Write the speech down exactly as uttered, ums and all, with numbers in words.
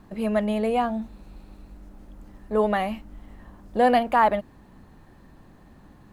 เพียงวันนี้หรือยังรู้ไหมเรื่องนั้นกลายเป็น